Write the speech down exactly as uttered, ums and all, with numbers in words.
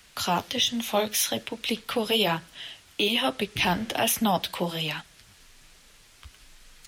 Demokratischen Volksrepublik Korea, eher bekannt als Nordkorea.